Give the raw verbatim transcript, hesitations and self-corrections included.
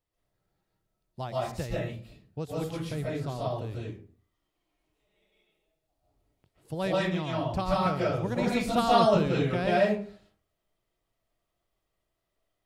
Like, like steak. steak. What's, what's, what's your favorite solid food? food? Filet, Filet mignon, mignon, tacos. tacos. We're going to eat some solid food, okay? okay?